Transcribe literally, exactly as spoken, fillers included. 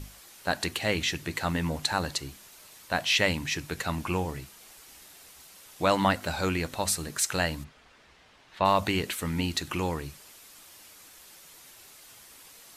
that decay should become immortality, that shame should become glory. Well might the holy apostle exclaim, "Far be it from me to glory,